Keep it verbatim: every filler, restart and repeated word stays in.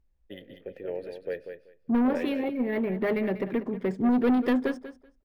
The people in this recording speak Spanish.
y, y continuamos después. No, sí, Ahí. dale, dale, dale, no te preocupes. Muy bonitas tus,